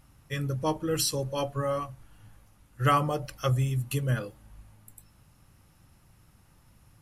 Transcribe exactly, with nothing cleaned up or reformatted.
in the popular soap opera Ramat Aviv Gimel.